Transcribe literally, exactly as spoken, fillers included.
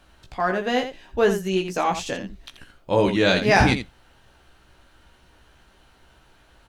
part of it was the exhaustion. Oh, yeah. You yeah. can't